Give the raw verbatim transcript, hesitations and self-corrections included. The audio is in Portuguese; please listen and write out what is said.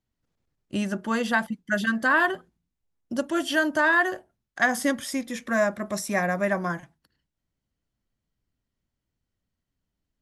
E depois já fico para jantar. Depois de jantar, há sempre sítios para para passear à beira-mar.